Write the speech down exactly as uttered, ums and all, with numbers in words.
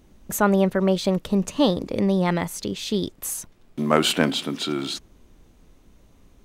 on the information contained in the M S D sheets. In most instances,